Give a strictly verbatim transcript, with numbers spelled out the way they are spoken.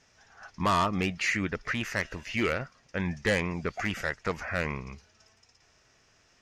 Ma made Shu the prefect of Yue and Deng the prefect of Heng.